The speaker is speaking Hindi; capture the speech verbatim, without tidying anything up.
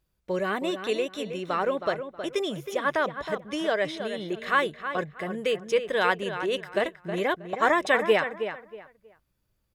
पुराने किले की दीवारों पर इतनी ज्यादा भद्दी और अश्लील लिखाई और गंदे चित्र आदि देखकर मेरा पारा चढ़ गया।